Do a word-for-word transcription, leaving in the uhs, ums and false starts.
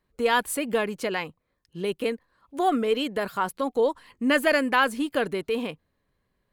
احتیاط سے گاڑی چلائیں لیکن وہ میری درخواستوں کو نظر انداز ہی کر دیتے ہیں۔